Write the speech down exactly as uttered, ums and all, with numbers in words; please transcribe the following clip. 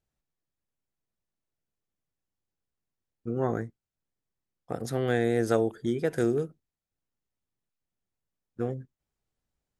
Đúng rồi, quặng xong rồi dầu khí các thứ. Đúng không?